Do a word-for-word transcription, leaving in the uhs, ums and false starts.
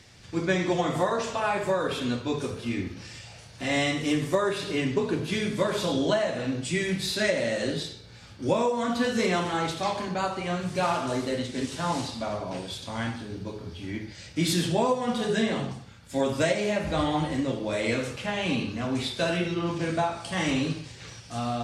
We've been going verse by verse in the book of Jude. And in verse in book of Jude, verse eleven, Jude says, woe unto them. Now he's talking about the ungodly that he's been telling us about all this time through the book of Jude. He says, woe unto them, for they have gone in the way of Cain. Now we studied a little bit about Cain uh,